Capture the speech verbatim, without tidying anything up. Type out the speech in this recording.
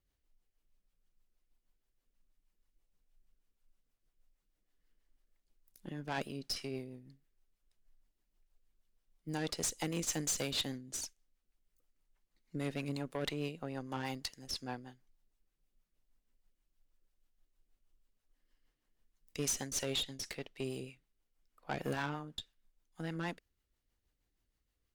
I invite you to notice any sensations moving in your body or your mind in this moment. These sensations could be quite loud, or they might be